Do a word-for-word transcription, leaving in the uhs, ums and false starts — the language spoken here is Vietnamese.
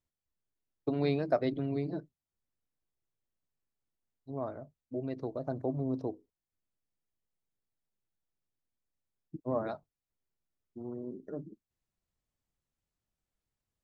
Trung Nguyên á, cà phê Trung Nguyên á. Đúng rồi đó, Buôn Mê Thuột, ở thành phố Buôn Mê Thuột. Đúng rồi đó. Ừ,